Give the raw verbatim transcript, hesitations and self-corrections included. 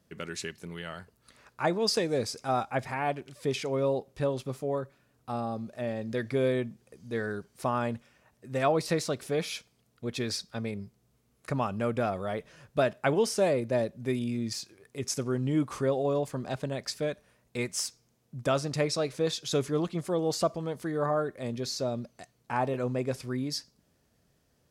better shape than we are. I will say this. Uh, I've had fish oil pills before, um, and they're good. They're fine. They always taste like fish, which is, I mean, come on, no duh, right? But I will say that these, it's the Renew Krill Oil from F N X Fit. It's doesn't taste like fish. So if you're looking for a little supplement for your heart and just some added omega threes,